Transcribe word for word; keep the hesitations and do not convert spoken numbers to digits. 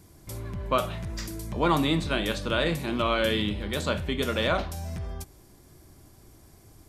But I went on the internet yesterday and I, I guess I figured it out.